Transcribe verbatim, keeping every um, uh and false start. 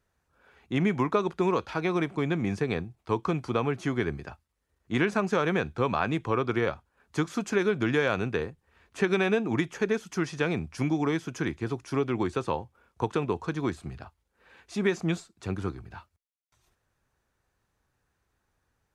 이미 물가 급등으로 타격을 입고 있는 민생엔 더 큰 부담을 지우게 됩니다. 이를 상쇄하려면 더 많이 벌어들여야, 즉 수출액을 늘려야 하는데 최근에는 우리 최대 수출 시장인 중국으로의 수출이 계속 줄어들고 있어서 걱정도 커지고 있습니다. 씨비에스 뉴스 정규석입니다.